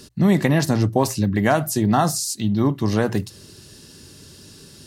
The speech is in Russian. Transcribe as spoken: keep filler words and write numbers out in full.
Ну и, конечно же, после облигаций у нас идут уже такие